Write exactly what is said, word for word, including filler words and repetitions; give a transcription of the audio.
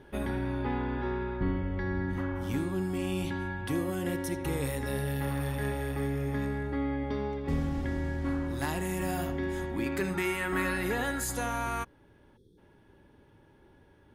You and me doing it together. Light it up, we can be a million stars.